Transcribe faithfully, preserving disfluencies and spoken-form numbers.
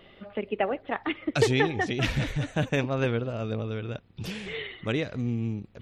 cerquita vuestra. Ah, sí, sí. Además de verdad, además de verdad. María,